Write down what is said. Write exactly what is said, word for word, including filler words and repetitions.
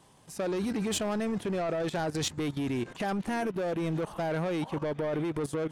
سالگی دیگه شما نمیتونی آرایش ازش بگیری. کمتر داریم دخترهایی که با باربی بزرگ